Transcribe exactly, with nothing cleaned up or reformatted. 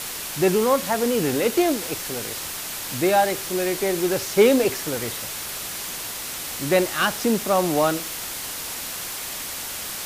They do not have any relative acceleration. They are accelerated with the same acceleration. Then as seen from one